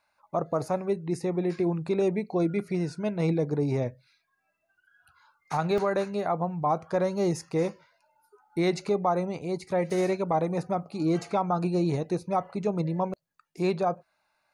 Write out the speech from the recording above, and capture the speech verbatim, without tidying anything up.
और person with disability उनके लिए भी कोई भी फीस इसमें नहीं लग रही है। आगे बढ़ेंगे, अब हम बात करेंगे इसके एज के बारे में, एज क्राइटेरिया के बारे में। इसमें आपकी एज क्या मांगी गई है, तो इसमें आपकी जो मिनिमम एज आप